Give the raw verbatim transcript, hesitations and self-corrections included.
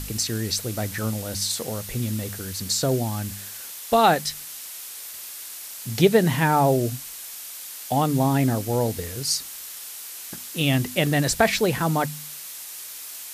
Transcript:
taken seriously by journalists or opinion makers and so on. But given how online our world is, and and then especially how much